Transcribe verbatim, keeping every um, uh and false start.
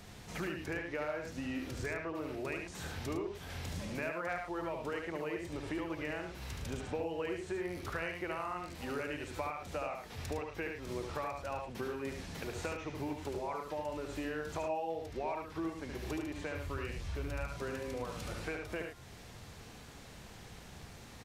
Three pick, guys, the Zamberlan Lynx boot. Never have to worry about breaking a lace in the field again. Just bow lacing, crank it on, you're ready to spot stock. Fourth pick is the Lacrosse Alpha Burley, an essential boot for waterfalling this year. Tall, waterproof, and completely scent-free. Couldn't ask for anything more. My fifth pick